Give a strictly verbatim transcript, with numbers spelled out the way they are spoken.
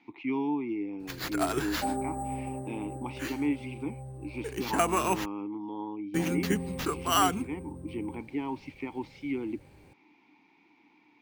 Tokyo et heu et Total. et Osaka. Heu, moi, si jamais j'y vais, Ich j'espère habe un auch un moment y diesen aller. Typen Si jamais j'y gewarnt. vais, bon, j'aimerais bien aussi faire aussi, heu, les